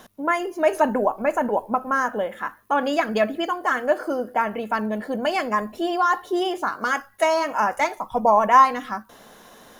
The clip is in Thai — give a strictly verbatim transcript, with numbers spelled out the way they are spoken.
ไม่ไม่สะดวกไม่สะดวกมากๆเลยค่ะตอนนี้อย่างเดียวที่พี่ต้องการก็คือการรีฟันเงินคืนไม่อย่างนั้นพี่ว่าพี่สามารถแจ้งเอ่อแจ้งสคบได้นะคะ